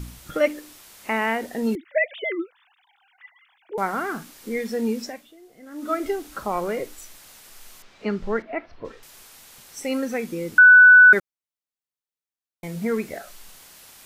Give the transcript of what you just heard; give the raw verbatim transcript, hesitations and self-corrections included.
click add a new section. Voila, here's a new section, and I'm going to call it import export. Same as I did. And here we go.